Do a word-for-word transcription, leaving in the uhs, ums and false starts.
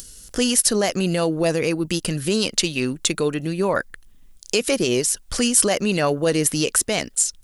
Please to let me know whether it would be convenient to you to go to New York. If it is, please let me know what is the expense.